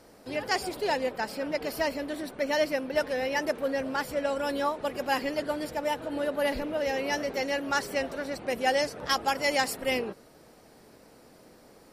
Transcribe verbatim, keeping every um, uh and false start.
Abierta, sí estoy abierta, siempre que sean centros especiales de empleo que deberían de poner más en Logroño, porque para gente con discapacidad como yo, por ejemplo, deberían de tener más centros especiales aparte de Aspren.